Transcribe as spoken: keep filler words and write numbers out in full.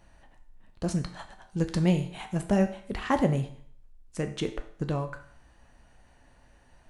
"Doesn't look to me as though it had any," said Jip the dog.